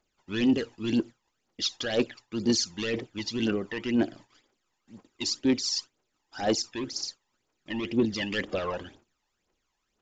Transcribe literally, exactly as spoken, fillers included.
wind will strike to this blade, which will rotate in speeds, high speeds, and it will generate power.